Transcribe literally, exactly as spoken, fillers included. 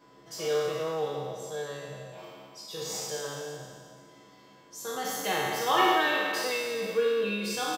Feel it all, so it's just um, summer scamp. So I hope to bring you some